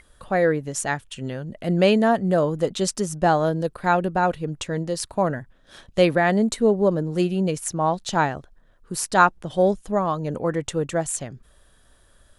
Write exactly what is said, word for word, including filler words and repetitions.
inquiry this afternoon, and may not know that just as Bella and the crowd about him turned this corner, they ran into a woman leading a small child, who stopped the whole throng in order to address him.